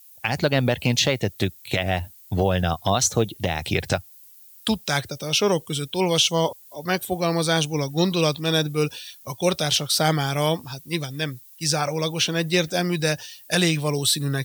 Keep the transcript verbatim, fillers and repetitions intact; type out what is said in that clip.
átlagemberként sejtettük-e volna azt, hogy Deák írta? Tudták, tehát a sorok között olvasva a megfogalmazásból, a gondolatmenetből a kortársak számára, hát nyilván nem kizárólagosan egyértelmű, de elég valószínűnek